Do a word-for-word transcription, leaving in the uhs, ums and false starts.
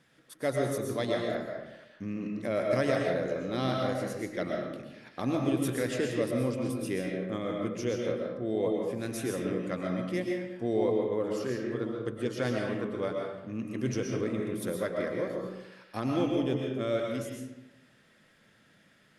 сказывается двояко, трояко на российской экономике. Оно будет сокращать возможности бюджета по финансированию экономики, по поддержанию вот этого бюджетного импульса, во-первых. Оно будет вести